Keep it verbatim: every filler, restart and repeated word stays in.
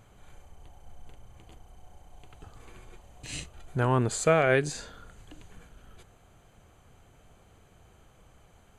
Now on the sides,